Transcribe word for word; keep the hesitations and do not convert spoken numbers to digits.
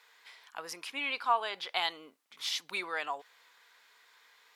I was in community college, and we were in a